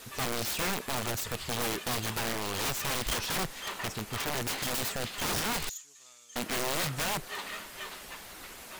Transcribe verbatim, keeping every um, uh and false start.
par mission. On va se retrouver évidemment la semaine prochaine. La semaine prochaine avec une émission toujours sur euh, le web.